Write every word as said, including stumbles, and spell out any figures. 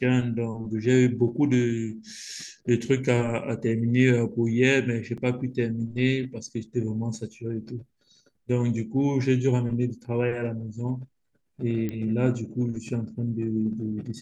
Donc, j'ai eu beaucoup de, de trucs à, à terminer pour hier, mais je n'ai pas pu terminer parce que j'étais vraiment saturé et tout. Donc, du coup, j'ai dû ramener du travail à la maison. Et là, du coup, je suis en train de, de, de